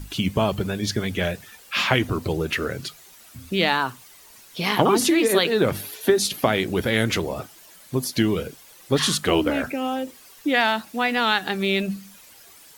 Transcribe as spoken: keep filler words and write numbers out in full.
keep up, and then he's going to get hyper belligerent. Yeah. Yeah. I want to see like in a fist fight with Angela. Let's do it. Let's just go oh there. Oh my God. Yeah. Why not? I mean,